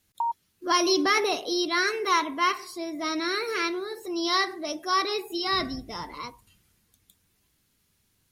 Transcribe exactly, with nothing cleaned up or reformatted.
والیبال ایران در بخش زنان هنوز نیاز به کار زیادی دارد.